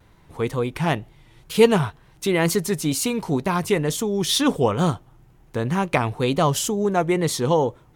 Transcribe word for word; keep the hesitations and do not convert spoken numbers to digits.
回头一看，天哪，竟然是自己辛苦搭建的树屋失火了。等他赶回到树屋那边的时候，